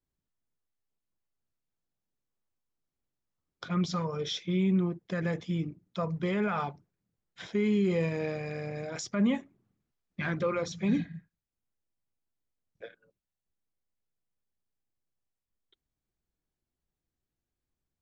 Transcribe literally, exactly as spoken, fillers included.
خمسة وعشرين والتلاتين. طب بيلعب في آه، أسبانيا، يعني الدوري الأسباني؟